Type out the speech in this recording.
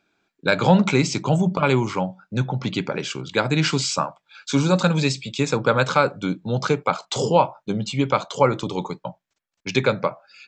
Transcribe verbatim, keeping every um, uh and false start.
La grande clé, c'est quand vous parlez aux gens, ne compliquez pas les choses. Gardez les choses simples. Ce que je vous suis en train de vous expliquer, ça vous permettra de montrer par trois, de multiplier par trois le taux de recrutement. Je déconne pas.